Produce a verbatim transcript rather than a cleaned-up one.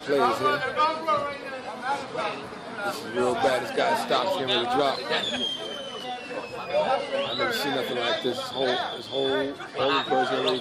Players here. Real bad. This guy stops him with a drop. I've never seen nothing like this. This whole, this whole, whole version.